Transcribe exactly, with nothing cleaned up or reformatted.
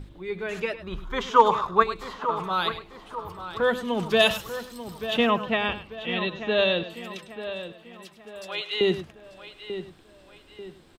We are going to get the official weight of my personal best channel cat, and it says weight is